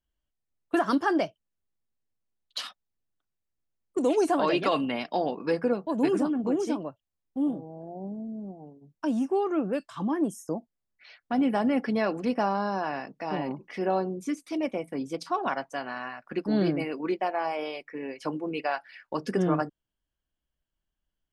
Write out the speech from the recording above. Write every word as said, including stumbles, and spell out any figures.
그래서 안 판대. 참. 너무 이상하지 않냐? 어이가 없네. 어, 왜 그러, 어, 너무 왜 그러는 거지? 너무 이상한 거야. 응. 오. 아, 이거를 왜 가만히 있어? 아니, 나는 그냥 우리가, 그러니까 어. 그런 시스템에 대해서 이제 처음 알았잖아. 그리고 음. 우리는 우리나라의 그 정부미가 어떻게 돌아가는지